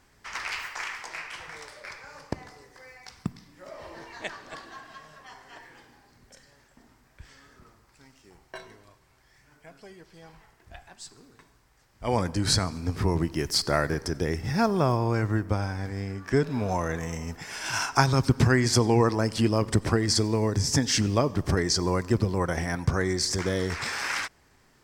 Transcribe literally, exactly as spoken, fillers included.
Thank you. You're welcome. Can I play your piano? Absolutely. I want to do something before we get started today. Hello, everybody. Good morning. I love to praise the Lord like you love to praise the Lord. Since you love to praise the Lord, give the Lord a hand praise today.